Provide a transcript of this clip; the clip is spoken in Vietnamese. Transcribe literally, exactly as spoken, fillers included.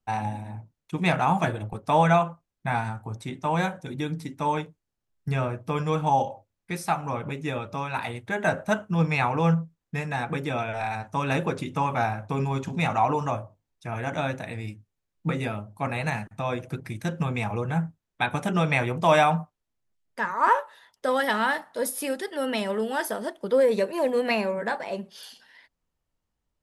À, chú mèo đó không phải là của tôi đâu, là của chị tôi á. Tự dưng chị tôi nhờ tôi nuôi hộ, cái xong rồi bây giờ tôi lại rất là thích nuôi mèo luôn, nên là bây giờ là tôi lấy của chị tôi và tôi nuôi chú mèo đó luôn rồi. Trời đất ơi, tại vì bây giờ con ấy là tôi cực kỳ thích nuôi mèo luôn á. Bạn có thích nuôi mèo giống tôi không? Có, tôi hả? Tôi siêu thích nuôi mèo luôn á, sở thích của tôi là giống như nuôi mèo rồi đó bạn.